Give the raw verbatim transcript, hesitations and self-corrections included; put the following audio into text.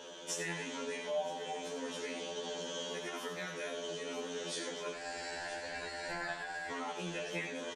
standing when they all roll towards me. I kind of forgot that, you know, shit, but I eat that candle.